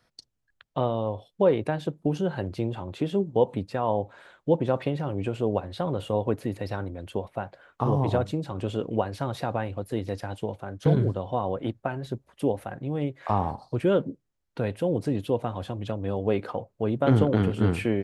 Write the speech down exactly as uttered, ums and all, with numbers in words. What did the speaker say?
呃，会，但是不是很经常。其实我比较，我比较偏向于就是晚上的时候会自己在家里面做饭。我比较哦，经常就是晚上下班以后自己在家做饭。中午嗯，的话，我一般是不做饭，因为啊，我觉得对中午自己做饭好像比较没有胃口。我一般嗯中午嗯嗯。就是去。